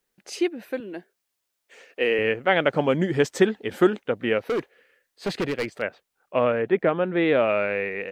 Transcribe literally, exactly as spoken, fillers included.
Tippe følgende? Øh, hver gang der kommer en ny hest til, et føl, der bliver født, så skal det registreres. Og det gør man ved at